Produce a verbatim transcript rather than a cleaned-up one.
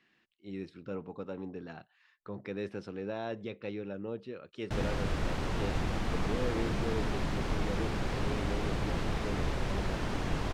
y disfrutar un poco también de la, como que de esta soledad, ya cayó la noche, aquí esperando que ya se llueve, llueve, llueve, llueve, llueve, llueve, llueve, llueve, llueve, llueve, llueve, llueve, llueve, llueve, llueve, llueve,